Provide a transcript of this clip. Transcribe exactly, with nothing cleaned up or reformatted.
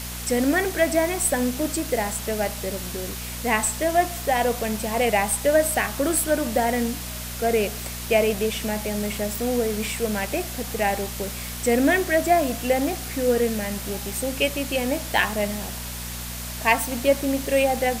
German પ્રજાને સંકુચિત રાષ્ટ્રવાદ તરફ દોરી. રાષ્ટ્રવાદ પણ જ્યારે રાષ્ટ્રવાદ સાંકડું સ્વરૂપ ધારણ કરે ત્યારે દેશ માટે હંમેશા શું હોય? વિશ્વ માટે ખતરારૂપ હોય. જર્મન પ્રજા હિટલરને ફ્યુહરર માનતી હતી. શું કહેતી હતી? અને તારણહાર. ખાસ વિદ્યાર્થી મિત્રો યાદ રાખજો.